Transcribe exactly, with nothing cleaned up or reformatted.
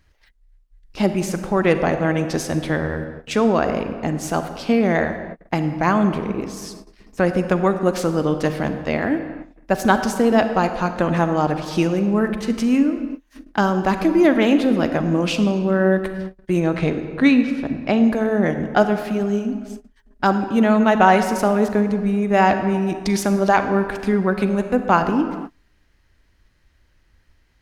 can be supported by learning to center joy and self-care and boundaries. So I think the work looks a little different there. That's not to say that B I P O C don't have a lot of healing work to do. Um, that can be a range of like emotional work, being okay with grief and anger and other feelings. Um, you know, my bias is always going to be that we do some of that work through working with the body.